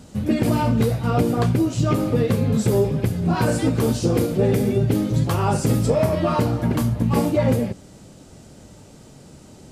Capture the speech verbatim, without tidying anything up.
Meanwhile, me and my push-up babe, so pass the cushion, babe, pass it over, oh yeah.